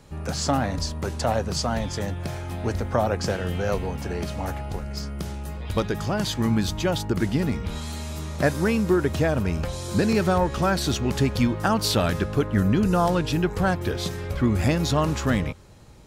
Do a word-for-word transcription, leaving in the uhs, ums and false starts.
the science, but tie the science in with the products that are available in today's marketplace. But the classroom is just the beginning. At Rainbird Academy, many of our classes will take you outside to put your new knowledge into practice through hands-on training.